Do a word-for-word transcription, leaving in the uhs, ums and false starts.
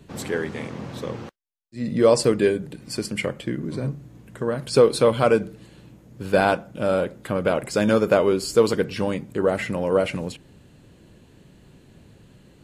scary game. So you also did System Shock two, is that correct? So so how did that uh, come about? Because I know that that was that was like a joint Irrational Irrational.